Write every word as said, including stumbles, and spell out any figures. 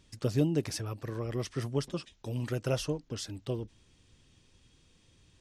situación de que se va a prorrogar los presupuestos con un retraso pues en todo.